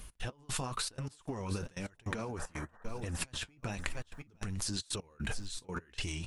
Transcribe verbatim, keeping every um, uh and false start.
Tell the fox and the squirrel that they are to go with you. Go and fetch me back fetch me the prince's sword, ordered he.